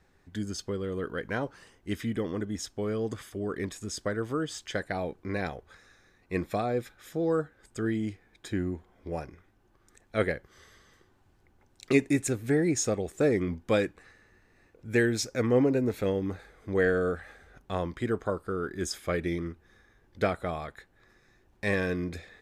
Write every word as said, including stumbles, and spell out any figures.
do the spoiler alert right now. If you don't want to be spoiled for Into the Spider-Verse, check out now. In five, four, three, two, one. Okay. It, it's a very subtle thing, but there's a moment in the film where um, Peter Parker is fighting Doc Ock, and